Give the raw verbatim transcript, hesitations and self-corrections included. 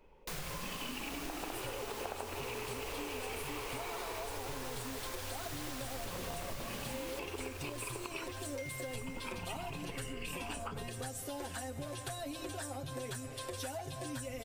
बसा है वो कहीं ना कहीं चलती है